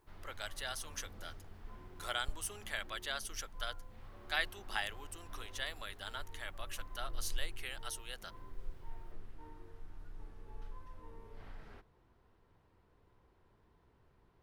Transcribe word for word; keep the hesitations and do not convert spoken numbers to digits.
प्रकारचे आसूंक शकतात. घरांत बसून खेळपाचे आसूं शकतात, काय तूं भायर वचून खंयच्याय मैदानांत खेळपाक शकता असलेय खेळ आसूं येतात.